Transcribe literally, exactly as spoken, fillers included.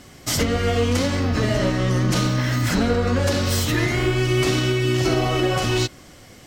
Stay in bed full of streams.